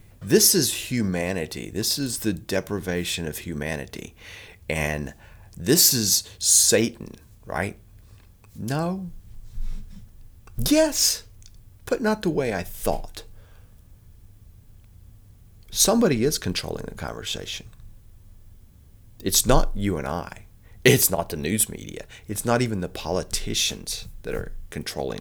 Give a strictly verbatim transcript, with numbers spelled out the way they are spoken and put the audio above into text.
This is humanity. This is the deprivation of humanity. And this is Satan, right? No. Yes, but not the way I thought. Somebody is controlling the conversation. It's not you and I. It's not the news media. It's not even the politicians that are controlling